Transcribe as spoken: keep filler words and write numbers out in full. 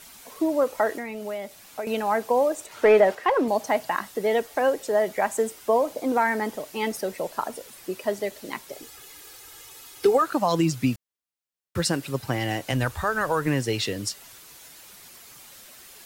who we're partnering with, or, you know, our goal is to create a kind of multifaceted approach that addresses both environmental and social causes because they're connected. The work of all these B percent for the Planet and their partner organizations